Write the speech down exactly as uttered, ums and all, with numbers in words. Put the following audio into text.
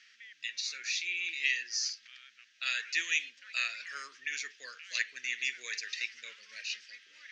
and so she is uh, doing uh, her news report like when the Amoeboids are taking over in Ratchet and Clank.